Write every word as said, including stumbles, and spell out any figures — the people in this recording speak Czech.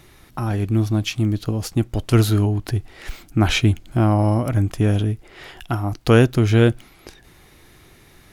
A jednoznačně mi to vlastně potvrzují ty naši uh, rentiéři. A to je to, že